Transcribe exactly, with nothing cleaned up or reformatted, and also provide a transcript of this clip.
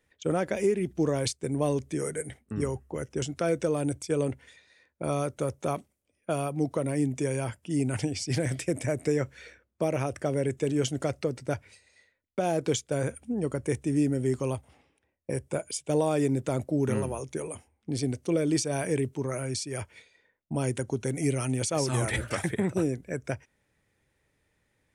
se on aika eripuraisten valtioiden mm. joukko. Että jos nyt ajatellaan, että siellä on ää, tota, ää, mukana Intia ja Kiina, niin siinä tietää, että ei ole parhaat kaverit. Eli jos nyt katsoo tätä päätöstä, joka tehtiin viime viikolla, että sitä laajennetaan kuudella mm. valtiolla, niin sinne tulee lisää eripuraisia maita, kuten Iran ja Saudi-Arabia. niin, että